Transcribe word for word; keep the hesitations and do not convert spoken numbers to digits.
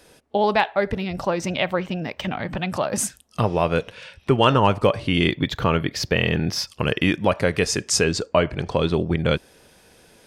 all about opening and closing everything that can open and close. I love it. The one I've got here, which kind of expands on it, it like I guess it says open and close all windows.